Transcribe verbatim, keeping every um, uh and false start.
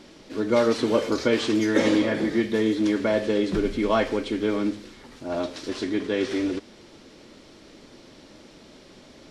Regardless of what profession you're in, you have your good days and your bad days, but if you like what you're doing, uh, it's a good day at the end of the day.